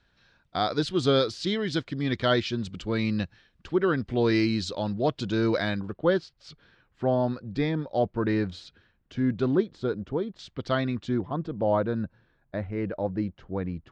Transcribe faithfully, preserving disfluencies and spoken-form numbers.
Uh, this was a series of communications between Twitter employees on what to do and requests from Dem operatives to delete certain tweets pertaining to Hunter Biden ahead of the twenty